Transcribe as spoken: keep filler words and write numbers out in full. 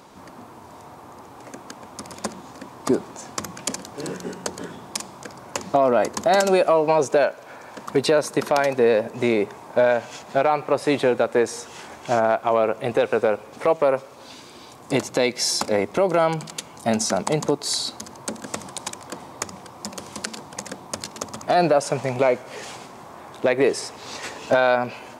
Good. All right, and we're almost there. We just defined the, the uh, run procedure that is uh, our interpreter proper. It takes a program and some inputs and does something like, like this. Uh,